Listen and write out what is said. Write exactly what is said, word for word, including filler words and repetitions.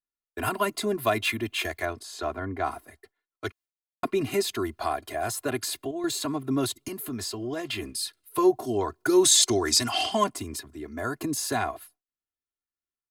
then I'd like to invite you to check out Southern Gothic, a shopping history podcast that explores some of the most infamous legends, folklore, ghost stories, and hauntings of the American South.